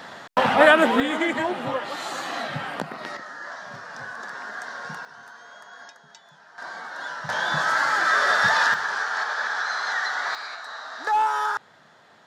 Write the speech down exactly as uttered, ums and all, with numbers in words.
I got a pee.